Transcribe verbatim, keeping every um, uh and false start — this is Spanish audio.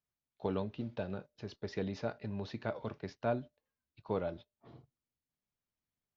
Colón Quintana se especializa en música orquestal y coral.